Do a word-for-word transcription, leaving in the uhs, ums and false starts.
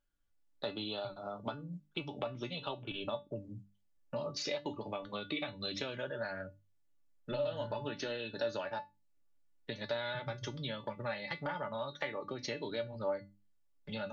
Tại vì ờ, bắn cái vụ bắn dính hay không thì nó cùng nó sẽ phụ thuộc vào người kỹ năng của người chơi nữa, nên là Nhưng lỡ mà có mà người chơi người ta giỏi thật thì người ta bắn trúng nhiều, còn cái này hack map là nó thay đổi cơ chế của game luôn rồi. Như là